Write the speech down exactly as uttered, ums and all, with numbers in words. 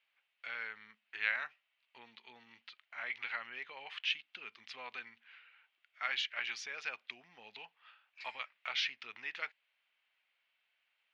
Ähm, ja, und, und eigentlich auch mega oft scheitert. Und zwar dann, er ist, er ist ja sehr, sehr dumm, oder? Aber er scheitert nicht wegen